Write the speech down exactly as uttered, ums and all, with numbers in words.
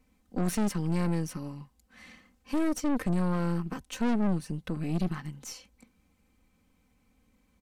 옷을 정리하면서 헤어진 그녀와 맞춰 입은 옷은 또 왜 이리 많은지.